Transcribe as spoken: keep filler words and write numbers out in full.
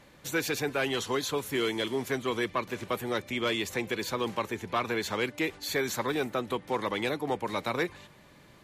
De sesenta años o es socio en algún centro de participación activa y está interesado en participar, debe saber que se desarrollan tanto por la mañana como por la tarde